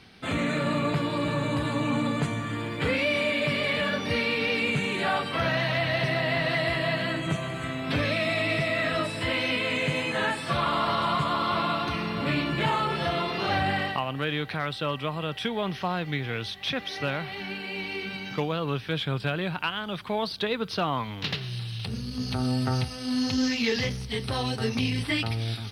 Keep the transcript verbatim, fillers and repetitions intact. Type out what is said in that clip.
On Radio Carousel, Drogheda, two hundred fifteen metres. Chips there. Go well with fish, I'll tell you. And, of course, David's song. Ooh, you're listening for the music.